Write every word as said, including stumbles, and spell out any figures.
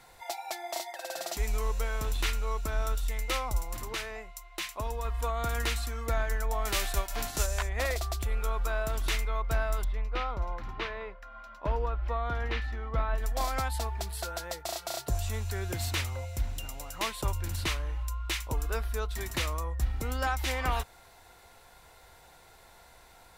Jingle bells, jingle bells, jingle all the way. Oh, what fun it is to ride in a one-horse open sleigh. Hey, jingle bells, jingle bells, jingle all the way. Oh, what fun it is to ride in a one-horse open sleigh. Dashing through the snow in a one-horse open sleigh. Over the fields we go, laughing all